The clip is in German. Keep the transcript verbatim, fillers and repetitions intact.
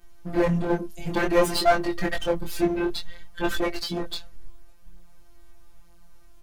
Blende, hinter der sich ein Detektor befindet, reflektiert.